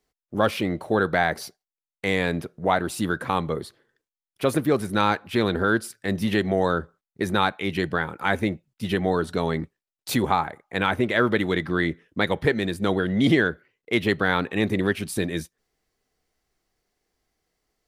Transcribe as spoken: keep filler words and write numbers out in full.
rushing quarterbacks and wide receiver combos. Justin Fields is not Jalen Hurts, and D J Moore is not A J Brown. I think D J Moore is going too high. And I think everybody would agree Michael Pittman is nowhere near A J Brown, and Anthony Richardson is